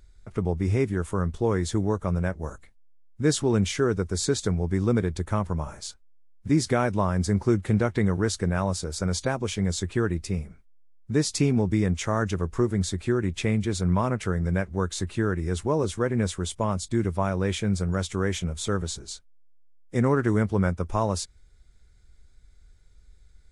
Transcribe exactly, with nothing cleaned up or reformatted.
acceptable behavior for employees who work on the network. This will ensure that the system will be limited to compromise. These guidelines include conducting a risk analysis and establishing a security team. This team will be in charge of approving security changes and monitoring the network security as well as readiness response due to violations and restoration of services. In order to implement the policy,